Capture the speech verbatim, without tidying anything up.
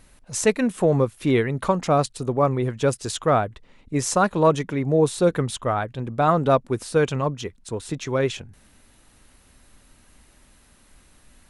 A second form of fear, in contrast to the one we have just described, is psychologically more circumscribed and bound up with certain objects or situations.